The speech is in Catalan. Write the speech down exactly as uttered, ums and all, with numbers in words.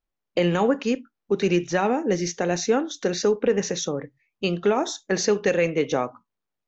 El nou equip utilitzava les instal·lacions del seu predecessor, inclòs el seu terreny de joc.